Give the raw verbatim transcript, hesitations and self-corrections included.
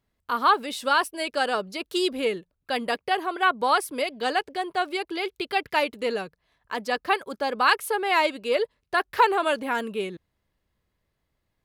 अहाँ विश्वास नहि करब जे की भेल। कंडक्टर हमरा बसमे गलत गंतव्यक लेल टिकट काटि देलक आ जखन उतरबाक समय आबि गेल तखन हमर ध्यान गेल।